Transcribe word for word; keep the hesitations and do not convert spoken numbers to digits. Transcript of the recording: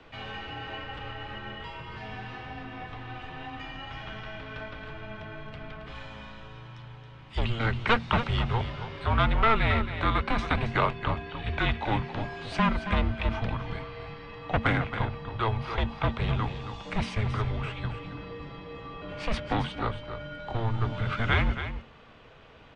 Il gattopino è un animale dalla testa di gatto e del corpo serpentiforme, coperto da un fitto pelo che sembra muschio. Si sposta con preferenza